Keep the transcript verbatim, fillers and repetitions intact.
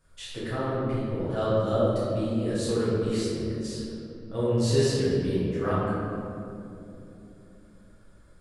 The common people held love to be a sort of beastliness, own sisters being drunk.